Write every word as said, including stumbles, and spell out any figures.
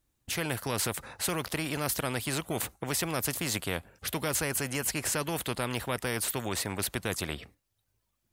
начальных классов, сорок три иностранных языков, восемнадцать физики. Что касается детских садов, то там не хватает сто восемь воспитателей.